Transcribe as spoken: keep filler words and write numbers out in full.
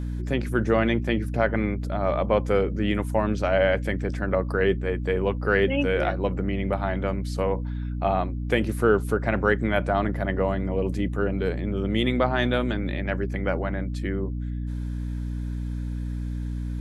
Thank you for joining. Thank you for talking uh, about the the uniforms. I, I think they turned out great. They they look great. The, I love the meaning behind them. So um, thank you for for kind of breaking that down and kind of going a little deeper into into the meaning behind them and, and everything that went into